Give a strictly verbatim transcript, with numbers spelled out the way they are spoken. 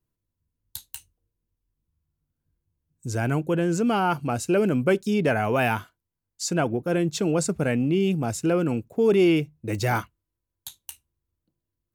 Zanen ƙudan zuma masu launin baƙi da rawaya suna ƙoƙarin cin wasu furanni masu launin kore da ja.